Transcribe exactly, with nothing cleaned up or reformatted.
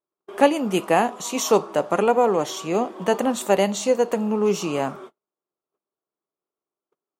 Cal indicar si s'opta per l'avaluació de transferència de tecnologia.